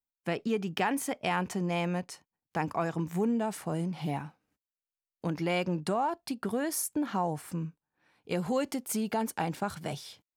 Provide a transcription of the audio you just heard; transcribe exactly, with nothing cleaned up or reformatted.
weil ihr die ganze Ernte nähmet, dank eurem wundervollen Herr. Und lägen dort die größten Haufen, ihr holtet sie ganz einfach weg,